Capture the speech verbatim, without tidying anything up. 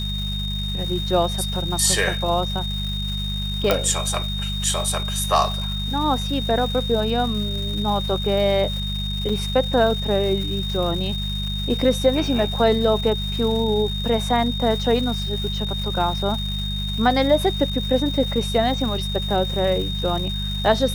religiose attorno a questa sì. cosa. Che... Beh, ci sono sempre, ci sono sempre state. No, sì, però proprio io noto che rispetto alle altre religioni il cristianesimo mm-hmm. è quello che è più presente, cioè io non so se tu ci hai fatto caso, ma nelle sette è più presente il cristianesimo rispetto alle altre religioni.